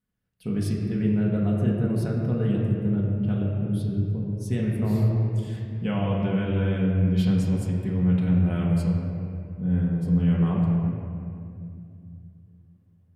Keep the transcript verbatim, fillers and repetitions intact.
Tror vi City vinner denna titeln och sen tar ligatiteln, eller Kalle plus på semifinalen? Ja, det, är väl, det känns som att City kommer till den där också. Eh, som de gör med allt.